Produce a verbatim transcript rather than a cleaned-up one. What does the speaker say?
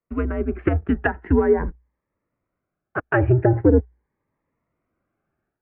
When I've accepted that's who I am, I think that's what it